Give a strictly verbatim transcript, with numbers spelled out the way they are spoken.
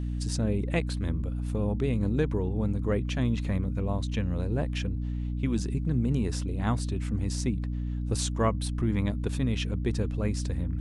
to say ex-member for being a Liberal when the great change came at the last general election, he was ignominiously ousted from his seat, the scrubs proving at the finish a bitter place to him.